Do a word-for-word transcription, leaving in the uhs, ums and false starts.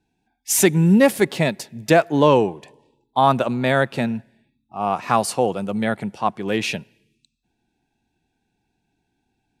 significant debt load on the American uh, household and the American population.